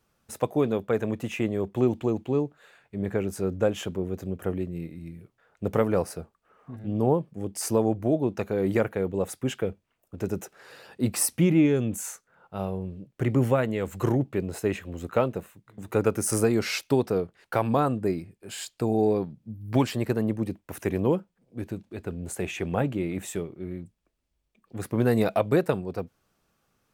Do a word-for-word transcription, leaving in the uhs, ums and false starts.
Спокойно по этому течению плыл, плыл, плыл, и мне кажется, дальше бы в этом направлении и направлялся. Мгм. Но вот, слава богу, такая яркая была вспышка. Вот этот experience, ам, пребывания в группе настоящих музыкантов, к- когда ты создаешь что-то командой, что больше никогда не будет повторено, это, это настоящая магия, и все. Воспоминания об этом, вот об